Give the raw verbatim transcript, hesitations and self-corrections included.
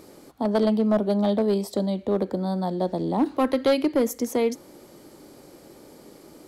അതല്ലെങ്കിൽ മൃഗങ്ങളുടെ വേസ്റ്റ് ഒന്നും ഇട്ട് കൊടുക്കുന്നത് നല്ലതല്ല. പൊട്ടറ്റോയ്ക്ക് പെസ്റ്റിസൈഡ്സ്